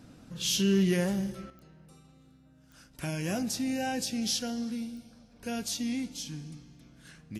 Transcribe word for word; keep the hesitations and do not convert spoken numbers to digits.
誓言，它扬起爱情胜利的旗帜，你